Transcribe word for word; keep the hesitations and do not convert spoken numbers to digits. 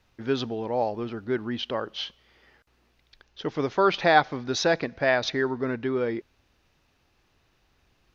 visible at all. Those are good restarts. So for the first half of the second pass here, we're going to do a